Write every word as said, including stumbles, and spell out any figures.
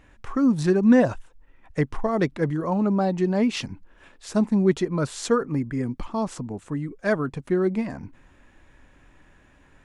proves it a myth, a product of your own imagination, something which it must certainly be impossible for you ever to fear again.